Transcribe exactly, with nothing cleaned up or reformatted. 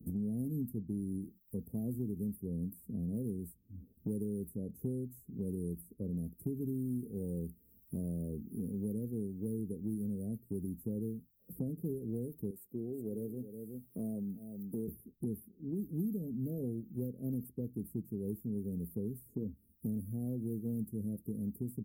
wanting to be a positive influence on others, whether it's at church, whether it's at an activity, or uh, you know, whatever way that we interact with each other, frankly, at work or school, whatever, whatever. Um, um, if if we, we don't know what unexpected situation we're going to face, sure, and how we're going to have to anticipate